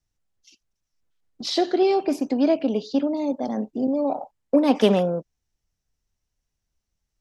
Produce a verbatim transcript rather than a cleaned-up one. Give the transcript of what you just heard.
Yo creo que si tuviera que elegir una de Tarantino, una que me